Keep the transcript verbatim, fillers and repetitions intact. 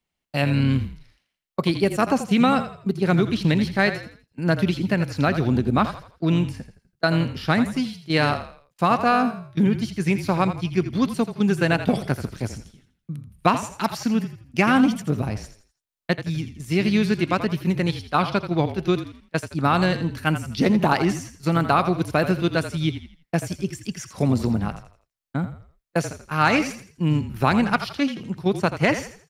Ähm, okay, jetzt hat das Thema mit ihrer möglichen Männlichkeit natürlich international die Runde gemacht und dann scheint sich der Vater genötigt gesehen zu haben, die Geburtsurkunde seiner Tochter zu präsentieren. Was absolut gar nichts beweist. Die seriöse Debatte, die findet ja nicht da statt, wo behauptet wird, dass Imane ein Transgender ist, sondern da, wo bezweifelt wird, dass sie, dass sie X X-Chromosomen hat. Das heißt, ein Wangenabstrich und ein kurzer Test